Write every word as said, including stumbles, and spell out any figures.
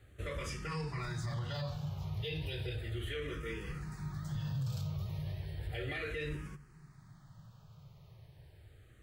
Capacitado para desarrollar dentro de esta institución desde, al margen